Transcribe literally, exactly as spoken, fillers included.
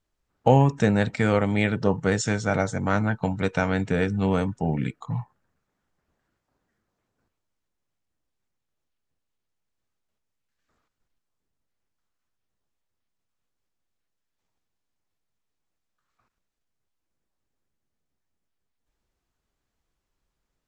o tener que dormir dos veces a la semana completamente desnudo en público.